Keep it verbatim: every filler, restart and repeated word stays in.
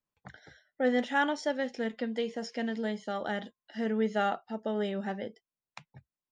Roedd yn rhan o sefydlu'r Gymdeithas Genedlaethol er hyrwyddo pobl liw hefyd.